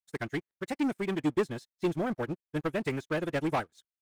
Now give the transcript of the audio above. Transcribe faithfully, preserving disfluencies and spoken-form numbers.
the country, protecting the freedom to do business seems more important than preventing the spread of a deadly virus.